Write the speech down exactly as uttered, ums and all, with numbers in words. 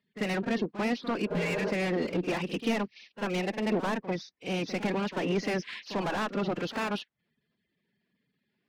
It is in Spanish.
tener un presupuesto y poder hacer el, el viaje que quiero. También depende del lugar, pues eh, sé que algunos países son baratos, otros caros.